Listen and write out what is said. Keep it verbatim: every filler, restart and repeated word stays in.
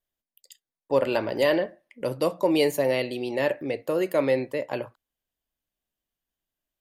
Por la mañana, los dos comienzan a eliminar metódicamente a los